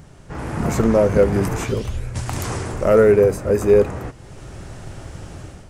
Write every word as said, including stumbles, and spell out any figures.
I should not have used the shield. Ah, there it is. I see it.